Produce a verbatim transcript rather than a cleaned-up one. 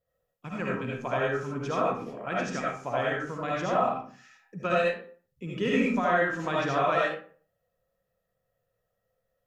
I've never been fired from a job before. I just got fired from my job. But in getting fired from my job, I